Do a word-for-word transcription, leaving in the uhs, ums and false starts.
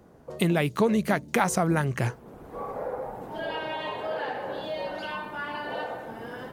en la icónica Casa Blanca.